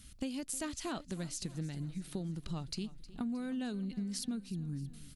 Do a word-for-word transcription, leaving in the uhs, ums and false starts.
They had sat out the rest of the men who formed the party and were alone in the smoking room.